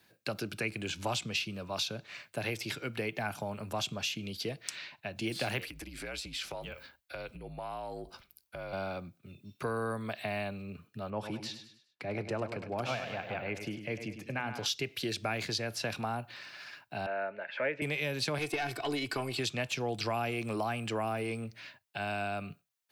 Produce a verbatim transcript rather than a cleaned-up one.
Dat betekent dus wasmachine wassen. Daar heeft hij geüpdate naar gewoon een wasmachinetje. Uh, die, daar heb je drie versies van. Ja. Uh, normaal, uh, perm en nou, nog, nog iets. iets. Kijk, een delicate wash. Oh, ja, ja, ja. Daar heeft hij, heeft hij een aantal stipjes bijgezet, zeg maar. Uh, nou, zo, heeft hij, zo heeft hij eigenlijk alle icoontjes. Natural drying, line drying. Um,